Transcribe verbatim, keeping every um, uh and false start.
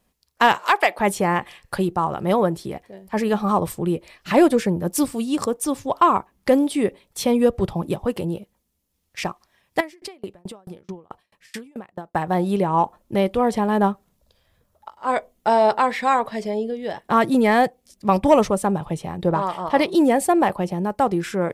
啊，二百块钱可以报了，没有问题，它是一个很好的福利。还有就是你的自付一和自付二根据签约不同也会给你上，但是这里边就要引入了石玉买的百万医疗，那多少钱来的？二呃二十二块钱一个月啊，一年往多了说三百块钱，对吧？啊啊它这一年三百块钱呢，到底是